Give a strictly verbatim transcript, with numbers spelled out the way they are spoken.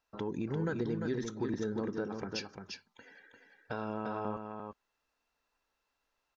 in una delle migliori scuole del nord della Francia. Uh,